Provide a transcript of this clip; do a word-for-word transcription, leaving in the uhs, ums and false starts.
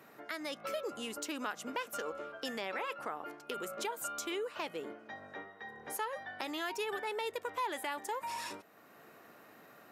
And they couldn't use too much metal in their aircraft. It was just too heavy. So, any idea what they made the propellers out of?